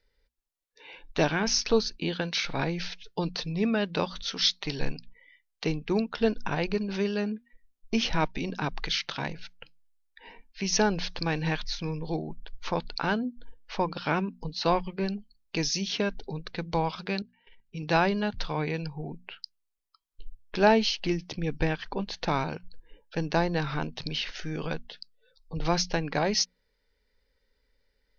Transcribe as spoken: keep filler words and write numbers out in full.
der rastlos irrend schweift und nimmer doch zu stillen, den dunklen Eigenwillen, ich hab ihn abgestreift. Wie sanft mein Herz nun ruht, fortan vor Gram und Sorgen, gesichert und geborgen in deiner treuen Hut. Gleich gilt mir Berg und Tal, wenn deine Hand mich führet, und was dein Geist